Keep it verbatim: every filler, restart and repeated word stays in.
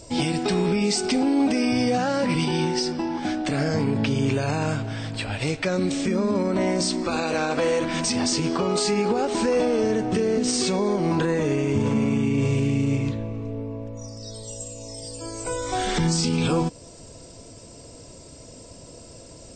Ayer tuviste un día gris, tranquila, yo haré canciones para ver si así consigo hacerte sonreír. Si lo